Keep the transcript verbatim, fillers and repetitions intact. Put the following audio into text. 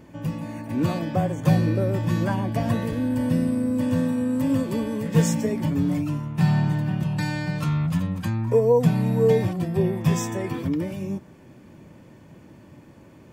And nobody's gonna love you like I do. Just take it from me. Oh, oh, oh, just take it from me.